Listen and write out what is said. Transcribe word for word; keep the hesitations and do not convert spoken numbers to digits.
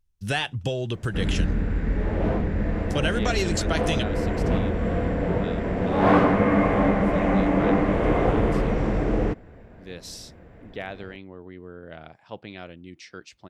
that bold a prediction. But everybody is expecting it. This gathering where we were uh, helping out a new church plant.